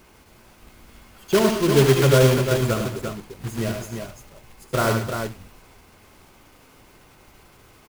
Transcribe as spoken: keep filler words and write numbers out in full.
Wciąż ludzie wysiadają z miasta, z Pragi.